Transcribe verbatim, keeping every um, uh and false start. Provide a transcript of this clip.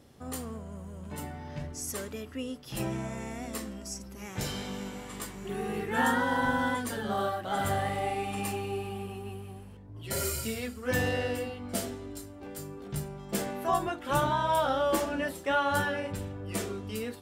so that we can stand ด้วยรักตลอดไป You give rain from a cloudless sky. You give